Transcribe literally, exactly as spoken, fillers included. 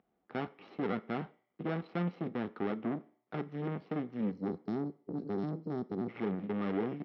как сирота, я сам себя кладу один среди женщин моей.